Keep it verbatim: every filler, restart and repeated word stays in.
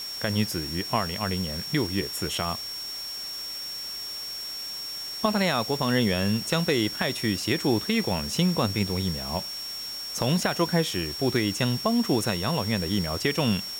该女子于二零二零年六月自杀。澳大利亚国防人员将被派去协助推广新冠病毒疫苗。从下周开始，部队将帮助在养老院的疫苗接种